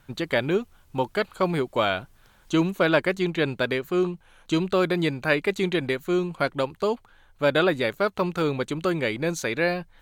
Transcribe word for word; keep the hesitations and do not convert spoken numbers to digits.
cho cả nước một cách không hiệu quả. Chúng phải là các chương trình tại địa phương. Chúng tôi đã nhìn thấy các chương trình địa phương hoạt động tốt và đó là giải pháp thông thường mà chúng tôi nghĩ nên xảy ra.